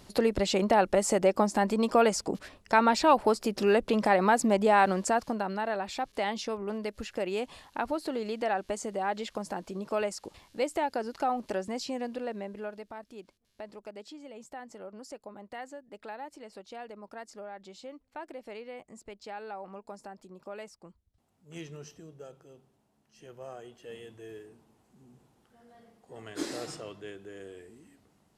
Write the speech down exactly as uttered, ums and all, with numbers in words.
fostului președinte al P S D, Constantin Nicolescu. Cam așa au fost titlurile prin care mass media a anunțat condamnarea la șapte ani și opt luni de pușcărie a fostului lider al P S D Argeș, Constantin Nicolescu. Vestea a căzut ca un trăznet și în rândurile membrilor de partid. Pentru că deciziile instanțelor nu se comentează, declarațiile social-democraților argeșeni fac referire în special la omul Constantin Nicolescu. Nici nu știu dacă ceva aici e de comentat sau de... de...